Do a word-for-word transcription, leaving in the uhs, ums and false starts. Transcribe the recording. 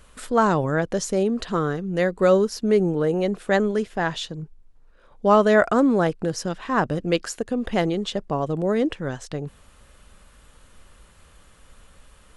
flower at the same time their growths mingling in friendly fashion, while their unlikeness of habit makes the companionship all the more interesting.